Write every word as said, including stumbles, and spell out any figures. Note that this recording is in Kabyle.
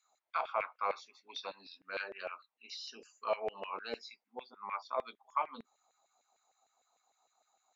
Axaṭer s ufus anezmar i aɣ-issufeɣ Umeɣlal si tmurt n Maṣer deg uxxam-nneɣ.